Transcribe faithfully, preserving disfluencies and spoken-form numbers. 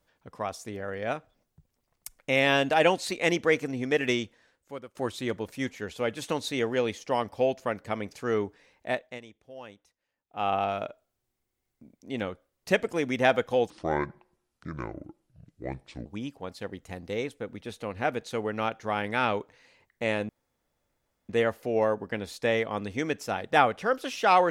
across the area. And I don't see any break in the humidity for the foreseeable future. So I just don't see a really strong cold front coming through at any point. Uh, you know, typically we'd have a cold front, you know, once a week, once every ten days, but we just don't have it. So we're not drying out. And therefore, we're going to stay on the humid side. Now, in terms of showers,